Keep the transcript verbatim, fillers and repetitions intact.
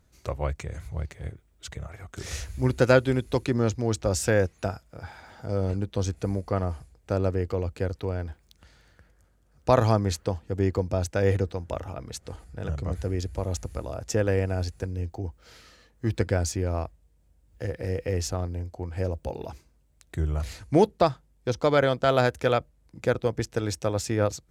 Tämä on vaikea, vaikea skenaario kyllä. Mutta täytyy nyt toki myös muistaa se, että ö, nyt on sitten mukana tällä viikolla kiertueen parhaimmisto ja viikon päästä ehdoton parhaimmisto, neljäkymmentäviisi Näinpä. Parasta pelaajaa. Siellä ei enää sitten niin kuin yhtäkään sijaa ei, ei, ei saa niin kuin helpolla. Kyllä. Mutta jos kaveri on tällä hetkellä kiertueen pistelistalla sija